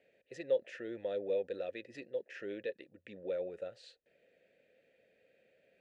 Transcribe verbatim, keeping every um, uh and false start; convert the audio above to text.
Is it not true, my well-beloved? Is it not true that it would be well with us?